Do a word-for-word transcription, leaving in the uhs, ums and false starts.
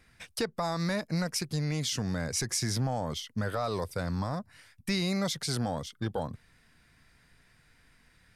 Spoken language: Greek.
Και πάμε να ξεκινήσουμε. Σεξισμός, μεγάλο θέμα. Τι είναι ο σεξισμός? Λοιπόν,